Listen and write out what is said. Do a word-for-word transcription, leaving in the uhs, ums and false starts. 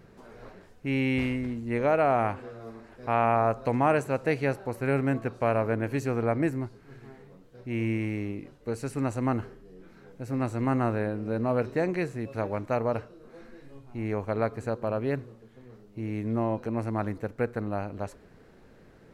y llegar a, a tomar estrategias posteriormente para beneficio de la misma. Y pues es una semana, es una semana de, de no haber tianguis y pues aguantar vara, y ojalá que sea para bien y no que no se malinterpreten la, las